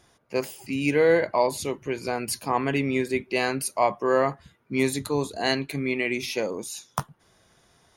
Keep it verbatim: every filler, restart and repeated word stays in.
The theatre also presents comedy, music, dance, opera, musicals and community shows.